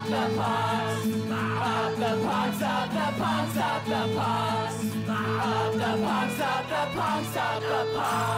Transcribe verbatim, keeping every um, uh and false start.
The punks, up the punks, up the punks, up the punks, up the punks, up the punks, up the punks.